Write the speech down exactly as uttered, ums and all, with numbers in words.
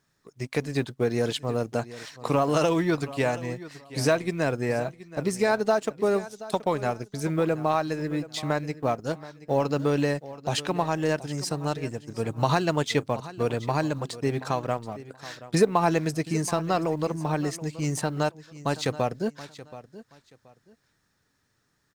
Dikkat ediyorduk böyle yarışmalarda. Kurallara uyuyorduk yani. Güzel günlerdi ya. Ya biz genelde daha çok böyle top oynardık. Bizim böyle mahallede bir çimenlik vardı. Orada böyle başka mahallelerden insanlar gelirdi. Böyle mahalle maçı yapardık. Böyle mahalle maçı diye bir kavram vardı. Bizim mahallemizdeki insanlarla onların mahallesindeki insanlar maç yapardı.